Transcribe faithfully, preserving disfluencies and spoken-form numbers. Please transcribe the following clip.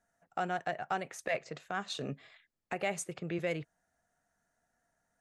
un- unexpected fashion, I guess they can be very